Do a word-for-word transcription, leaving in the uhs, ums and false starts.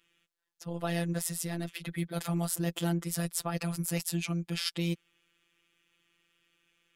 So, weil das ist ja eine P zwei P-Plattform aus Lettland, die seit zweitausendsechzehn schon besteht.